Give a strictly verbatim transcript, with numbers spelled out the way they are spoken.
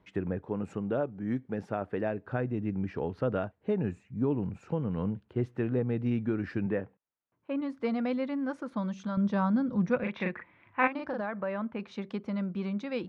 Geliştirme konusunda büyük mesafeler kaydedilmiş olsa da henüz yolun sonunun kestirilemediği görüşünde. Henüz denemelerin nasıl sonuçlanacağının ucu açık. Her ne kadar BioNTech şirketinin birinci ve